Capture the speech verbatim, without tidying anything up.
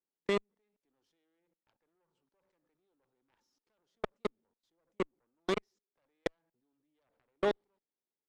que nos lleve a tener los resultados que han tenido los demás. Claro, lleva tiempo, lleva tiempo, no es tarea de un día para el otro,